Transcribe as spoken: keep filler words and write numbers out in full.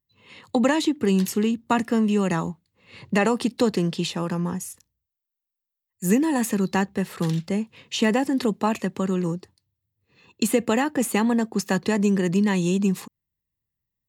Obrajii prințului parcă înviorau, dar ochii tot închiși au rămas. Zâna l-a sărutat pe frunte și i-a dat într-o parte părul ud. I se părea că seamănă cu statuia din grădina ei din